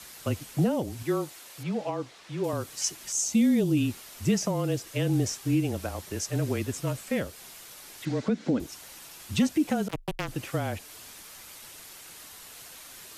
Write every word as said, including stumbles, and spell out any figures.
Like, no, you're you are you are serially dishonest and misleading about this in a way that's not fair. Two more quick points. Just because I want the trash